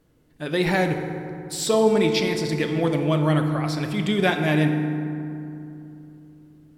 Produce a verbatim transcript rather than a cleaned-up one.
Uh, they had so many chances to get more than one run across, and if you do that in that inning,